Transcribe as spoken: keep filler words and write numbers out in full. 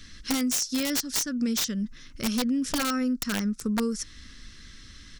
hence years of submission, a hidden flowering time for both.